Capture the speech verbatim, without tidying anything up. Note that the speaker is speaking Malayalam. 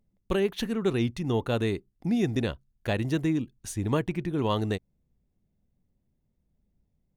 പ്രേക്ഷകരുടെ റേറ്റിംഗ് നോക്കാതെ നീ എന്തിനാ കരിഞ്ചന്തയിൽ സിനിമാ ടിക്കറ്റുകൾ വാങ്ങുന്നേ?